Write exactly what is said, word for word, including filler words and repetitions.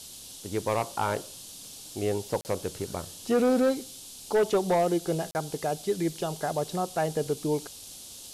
ប្រជាពលរដ្ឋអាចមានសុខសន្តិភាពបានជារឿយៗកោជបឬគណៈកម្មការជាតិរៀបចំការបោះឆ្នោតតែងតែទទួល